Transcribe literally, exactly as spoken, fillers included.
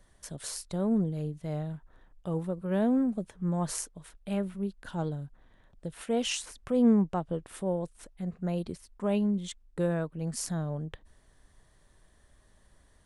of stone lay there, overgrown with moss of every color. The fresh spring bubbled forth and made a strange gurgling sound.